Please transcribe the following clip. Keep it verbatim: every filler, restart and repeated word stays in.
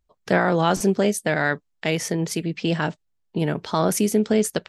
there are laws in place. There are ICE and C B P have, you know, policies in place. The